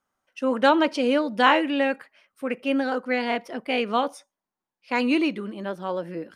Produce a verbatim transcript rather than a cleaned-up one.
Zorg dan dat je heel duidelijk voor de kinderen ook weer hebt: "Oké, wat gaan jullie doen in dat half uur?"